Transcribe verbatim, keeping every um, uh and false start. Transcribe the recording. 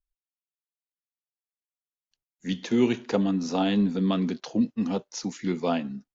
Wie töricht kann man sein, wenn man getrunken hat zu viel Wein?